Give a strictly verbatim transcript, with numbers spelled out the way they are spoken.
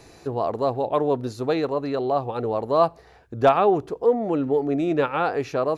وأرضاه وعروة بن الزبير رضي الله عنه وأرضاه: دعوت أم المؤمنين عائشة